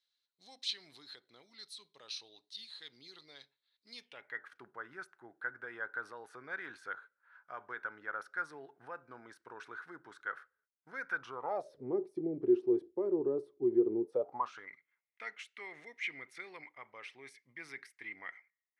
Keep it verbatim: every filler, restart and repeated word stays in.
В общем, выход на улицу прошел тихо, мирно, не так, как в ту поездку, когда я оказался на рельсах. Об этом я рассказывал в одном из прошлых выпусков. В этот же раз максимум пришлось пару раз увернуться от машин. Так что в общем и целом обошлось без экстрима.